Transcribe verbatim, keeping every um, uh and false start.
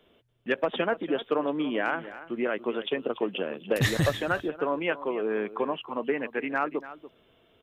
Gli appassionati di astronomia, tu dirai cosa c'entra col jazz? Beh, gli appassionati di astronomia co- eh, conoscono bene per Rinaldo